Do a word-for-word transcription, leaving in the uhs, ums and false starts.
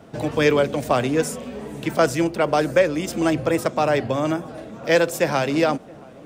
O companheiro Wellington Farias, que fazia um trabalho belíssimo na imprensa paraibana, era de serraria.